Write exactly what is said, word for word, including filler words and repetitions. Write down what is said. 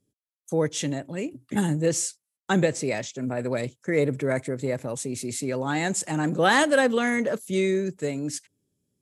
Fortunately, this, I'm Betsy Ashton, by the way, creative director of the F L C C C Alliance, and I'm glad that I've learned a few things